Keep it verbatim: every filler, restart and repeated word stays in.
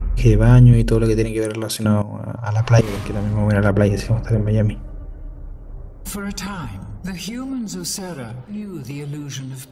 de baño y todo lo que tiene que ver relacionado a, a la playa, porque también vamos a ir a la playa si vamos a estar en Miami. For a time, the humans of Sera knew the illusion of